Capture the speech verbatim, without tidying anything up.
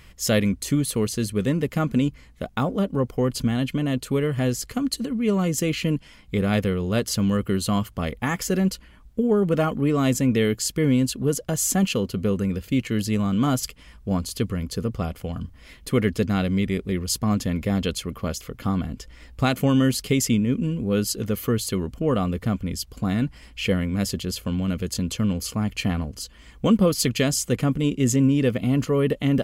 Citing two sources within the company, the outlet reports management at Twitter has come to the realization it either let some workers off by accident or without realizing their experience was essential to building the features Elon Musk wants to bring to the platform. Twitter did not immediately respond to Engadget's request for comment. Platformer's Casey Newton was the first to report on the company's plan, sharing messages from one of its internal Slack channels. One post suggests the company is in need of Android and